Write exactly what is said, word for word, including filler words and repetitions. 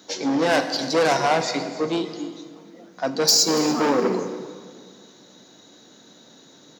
imyaka igera hafi kuri adasimburwa